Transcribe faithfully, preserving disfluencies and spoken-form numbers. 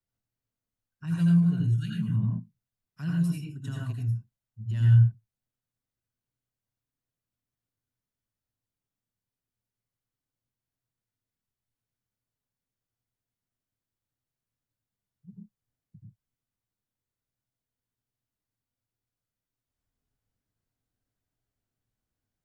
Ah, es un del sueño, ¿no? Algo así he escuchado que es. Ya.